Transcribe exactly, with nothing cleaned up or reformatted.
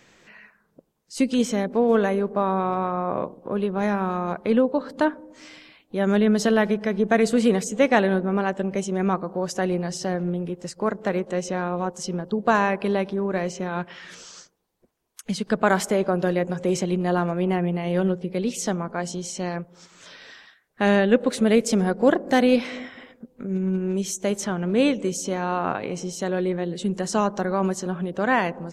Sügise poole juba oli vaja elukohta ja me olime sellega ikkagi päris usinasti tegelenud. Ma mäletan, käisime emaga koos Tallinnas mingites korterites ja vaatasime tube kellegi juures ja ja siuke paras teekond oli, et noh, teise linna elama minemine ei olnud kõige lihtsam, aga siis lõpuks me leidsime ühe korteri, mis täitsa meeldis ja, ja siis seal oli veel süntesaator ka, mõtlesin, noh, nii tore, et ma